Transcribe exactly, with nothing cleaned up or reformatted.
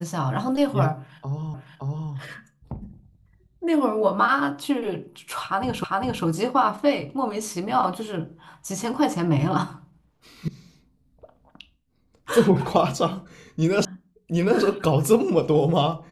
校，然后那会儿。也哦哦那会儿我妈去查那个查那个手机话费，莫名其妙就是几千块钱没了。这么夸张？你那你那时候搞这么多吗？